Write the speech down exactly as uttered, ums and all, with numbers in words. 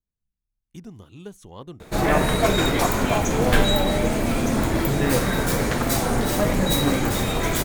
ഇത് നല്ല സ്വാദുണ്ട്.